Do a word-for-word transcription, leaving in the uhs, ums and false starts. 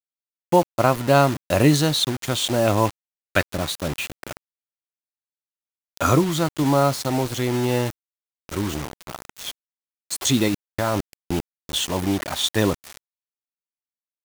pravda ryze současného Petra Stančíka. Hrůza tu má samozřejmě různou tvář. Střídají žánry, slovník a styl.